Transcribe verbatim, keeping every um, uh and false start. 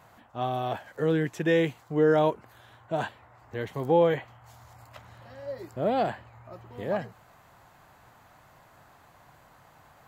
Uh, earlier today, we we're out. Uh, there's my boy. Hey. Ah, how's it going? Yeah.